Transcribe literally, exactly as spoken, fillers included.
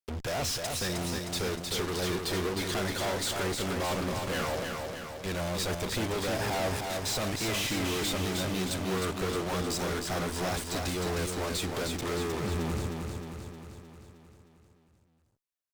best thing to, to relate it to, what we kind of call scraping the bottom of the barrel. You know, it's like the people that have some issue or something that needs work are the ones that are kind of left to deal with once you've been through.